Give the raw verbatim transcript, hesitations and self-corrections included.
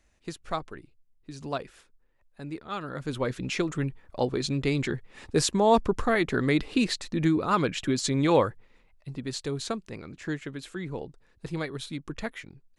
his property, his life, and the honor of his wife and children always in danger, the small proprietor made haste to do homage to his seigneur, and to bestow something on the church of his freehold, that he might receive protection,